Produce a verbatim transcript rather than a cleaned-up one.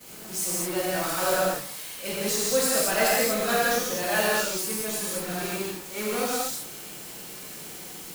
y seguridad trabajadora. El presupuesto para este contrato superará los seiscientos cincuenta mil euros